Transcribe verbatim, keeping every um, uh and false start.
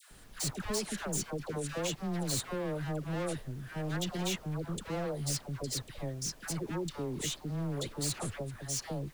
Significant cultural breaking in the plural had Morrison, her imagination wouldn't dwell at her simple disappearance, as it would do if she knew what she was suffering for her sake.